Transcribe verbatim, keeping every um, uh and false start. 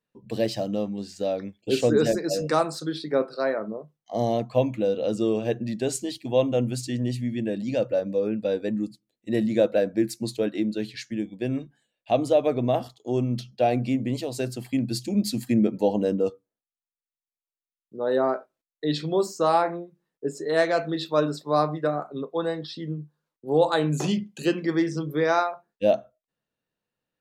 Brecher, ne, muss ich sagen. Das ist Ist schon ist sehr ist 'n geil. ganz wichtiger Dreier, ne? Ah, komplett. Also, hätten die das nicht gewonnen, dann wüsste ich nicht, wie wir in der Liga bleiben wollen, weil wenn du in der Liga bleiben willst, musst du halt eben solche Spiele gewinnen. Haben sie aber gemacht und dahingehend bin ich auch sehr zufrieden. Bist du 'n zufrieden mit'm Wochenende? Na ja, ich muss sagen, es ärgert mich, weil es war wieder 'n Unentschieden, wo ein Sieg drin gewesen wäre. Ja.